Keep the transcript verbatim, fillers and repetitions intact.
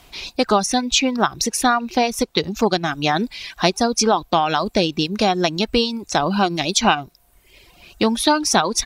一個身穿藍色衫、啡色短褲嘅男人喺周梓樂墮樓地點嘅另一邊走向矮牆，用雙手撐